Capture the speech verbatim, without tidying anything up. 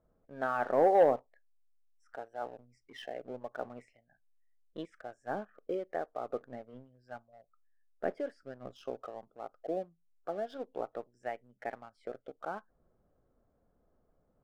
«Народ!» — сказал он, не спеша и глубокомысленно. И, сказав это, по обыкновению замолк, потер свой нос шелковым платком, положил платок в задний карман сюртука,